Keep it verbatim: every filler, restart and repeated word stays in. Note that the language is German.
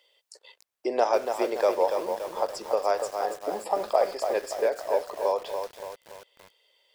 Innerhalb weniger Wochen hat sie bereits ein umfangreiches Netzwerk aufgebaut.